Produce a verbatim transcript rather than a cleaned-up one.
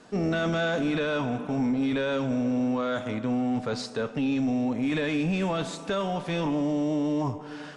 إنما إلهكم إله واحد فاستقيموا إليه واستغفروه